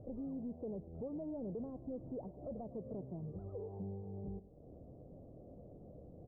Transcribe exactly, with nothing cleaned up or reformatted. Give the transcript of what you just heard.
Trví více než půl milionu domácností až o dvacet procent.